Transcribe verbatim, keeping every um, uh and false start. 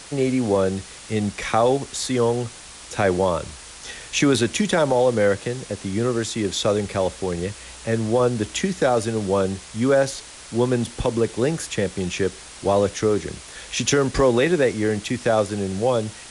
eighty-one in Kaohsiung, Taiwan. She was a two-time All-American at the University of Southern California and won the two thousand one U S Women's Public Links Championship while a Trojan. She turned pro later that year in two thousand one